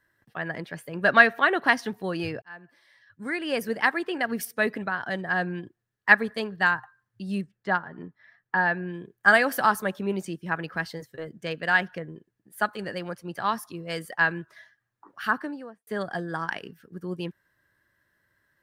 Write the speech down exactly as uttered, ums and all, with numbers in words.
I find that interesting. But my final question for you um, really is, with everything that we've spoken about and um, everything that you've done, um, and I also asked my community if you have any questions for David Icke, and something that they wanted me to ask you is, um, how come you are still alive with all the